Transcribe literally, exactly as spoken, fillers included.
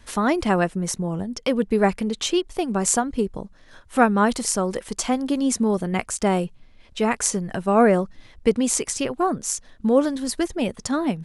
Find, however, Miss Morland, it would be reckoned a cheap thing by some people, for I might have sold it for ten guineas more the next day. Jackson, of Oriel, bid me sixty at once. Morland was with me at the time.